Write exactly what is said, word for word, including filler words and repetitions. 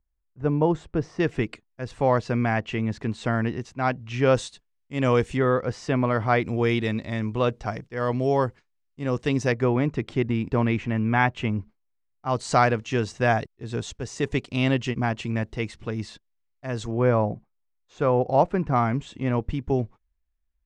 the most specific as far as a matching is concerned. It's not just, you know, if you're a similar height and weight and, and blood type. There are more, you know, things that go into kidney donation and matching outside of just that. There's a specific antigen matching that takes place as well. So oftentimes, you know, people